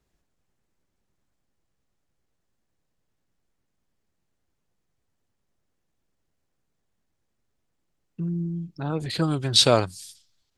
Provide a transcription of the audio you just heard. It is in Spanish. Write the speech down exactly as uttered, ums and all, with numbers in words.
Mm, a ver, déjame pensar.